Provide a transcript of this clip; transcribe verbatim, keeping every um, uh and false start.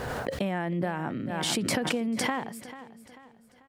and um, she took in Tess.